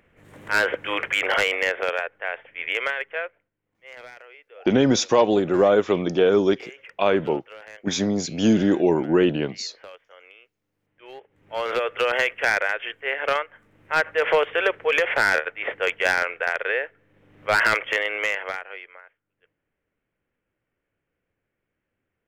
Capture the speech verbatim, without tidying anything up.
The name is probably derived from the Gaelic Aibo, which means beauty or radiance.